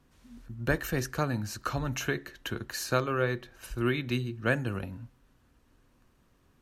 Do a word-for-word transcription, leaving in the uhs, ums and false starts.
Backface culling is a common trick to accelerate three D rendering.